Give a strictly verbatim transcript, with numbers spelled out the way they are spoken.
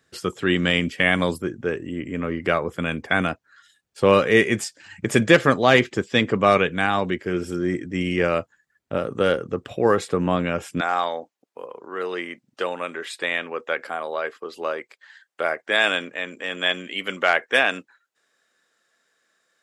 It's the three main channels that, that you, you know, you got with an antenna. So it, it's it's a different life to think about it now, because the the uh, uh, the the poorest among us now really don't understand what that kind of life was like back then, and and and then even back then,